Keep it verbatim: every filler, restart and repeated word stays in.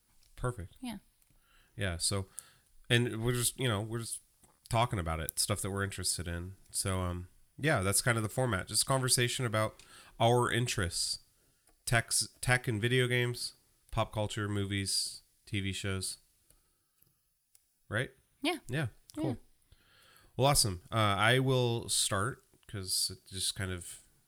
Perfect. Yeah. Yeah. So, and we're just, you know, we're just talking about it, stuff that we're interested in. So, um, yeah, that's kind of the format. Just conversation about our interests, tech, tech and video games, pop culture, movies, T V shows. Right? Yeah. Yeah. Cool. Yeah. Well, awesome. Uh, I will start because it just kind of